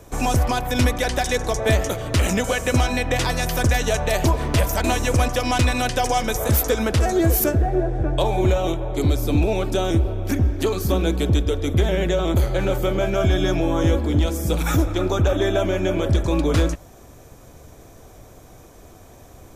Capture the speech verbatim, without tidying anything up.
Must Martin me get a lick up there. Anywhere the money there, I just say you're there. Yes, I know you want your money, not a want me say. Still me tell you say, oh Lord, give me some more time. Just wanna get it all together. Enough of me no lele mo ya kunyasa. Don't go da lela me ne mate Congolese.